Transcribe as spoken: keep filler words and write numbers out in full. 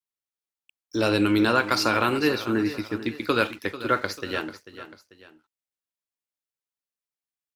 La denominada Casa Grande es un edificio típico de arquitectura castellana.